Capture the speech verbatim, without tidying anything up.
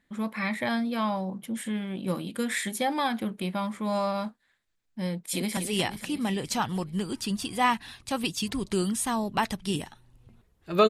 我说爬山要就是有一个时间嘛，就是比方说，呃，几个小時。Gì ạ? Khi mà lựa chọn một nữ chính trị gia cho vị trí thủ tướng sau ba thập kỷ ạ? Vâng,